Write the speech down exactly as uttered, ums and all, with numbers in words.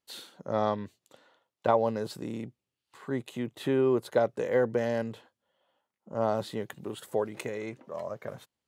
Um, that one is the Pre Q two. It's got the airband, uh, so you can boost forty K, all that kind of stuff.